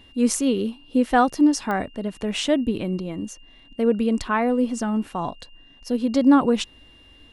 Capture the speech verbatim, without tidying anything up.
You see, he felt in his heart that if there should be Indians, they would be entirely his own fault, so he did not wish